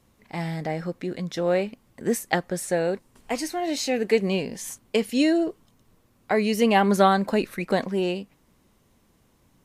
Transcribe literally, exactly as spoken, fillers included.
and I hope you enjoy this episode. I just wanted to share the good news. If you are using Amazon quite frequently,